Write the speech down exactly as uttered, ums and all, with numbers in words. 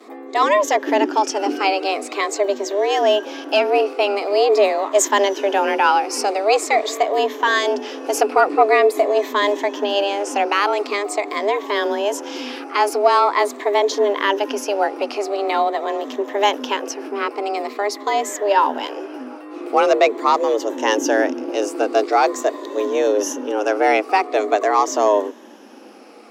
Donors are critical to the fight against cancer because really everything that we do is funded through donor dollars. So the research that we fund, the support programs that we fund for Canadians that are battling cancer and their families, as well as prevention and advocacy work, because we know that when we can prevent cancer from happening in the first place, we all win. One of the big problems with cancer is that the drugs that we use, you know, they're very effective, but they're also